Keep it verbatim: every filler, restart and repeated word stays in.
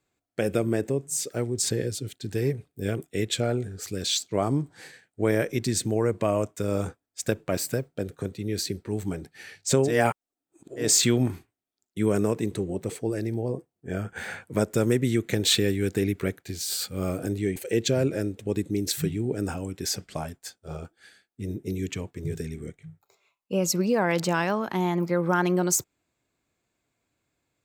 better methods, I would say, as of today. Yeah, Agile slash Scrum, where it is more about uh, step by step and continuous improvement. So yeah, assume you are not into waterfall anymore. Yeah, but uh, maybe you can share your daily practice uh, and your Agile and what it means for you and how it is applied uh, in in your job, in your daily work. Yes, we are Agile and we're running on a